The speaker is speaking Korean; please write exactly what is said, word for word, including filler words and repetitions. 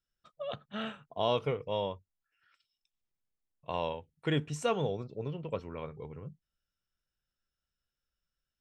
아, 그럼 어, 어, 그리고 비싸면 어느 어느 정도까지 올라가는 거야, 그러면?